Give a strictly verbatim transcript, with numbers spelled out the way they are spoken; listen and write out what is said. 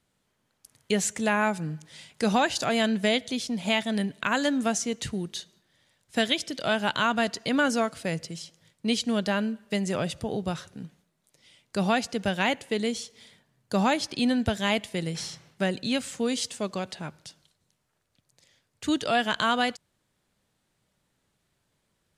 Ihr Sklaven, gehorcht euren weltlichen Herren in allem, was ihr tut. Verrichtet eure Arbeit immer sorgfältig, nicht nur dann, wenn sie euch beobachten. Gehorcht ihr bereitwillig, gehorcht ihnen bereitwillig, weil ihr Furcht vor Gott habt. Tut eure Arbeit